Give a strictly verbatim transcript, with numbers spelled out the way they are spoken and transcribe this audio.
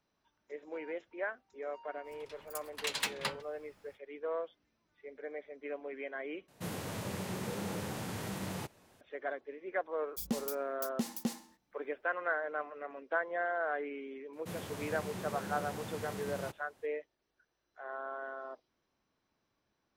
es muy bestia. Yo, para mí, personalmente, es uno de mis preferidos. Siempre me he sentido muy bien ahí. Se caracteriza por, por uh, porque está en una, en una montaña, hay mucha subida, mucha bajada, mucho cambio de rasante. Uh,